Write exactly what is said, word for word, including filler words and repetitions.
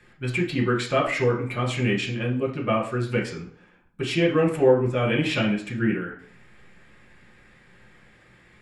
Mister T-Bird stopped short in consternation and looked about for his vixen, but she had run forward without any shyness to greet her.